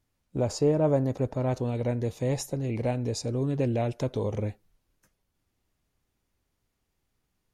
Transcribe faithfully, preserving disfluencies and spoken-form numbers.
La sera venne preparata una grande festa nel grande salone dell'Alta Torre.